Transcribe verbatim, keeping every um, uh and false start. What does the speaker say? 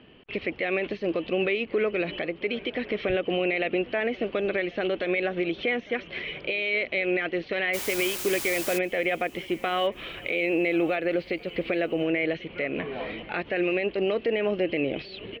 Que efectivamente se encontró un vehículo con las características que fue en la comuna de La Pintana y se encuentran realizando también las diligencias eh, en atención a ese vehículo que eventualmente habría participado en el lugar de los hechos que fue en la comuna de La Cisterna. Hasta el momento no tenemos detenidos.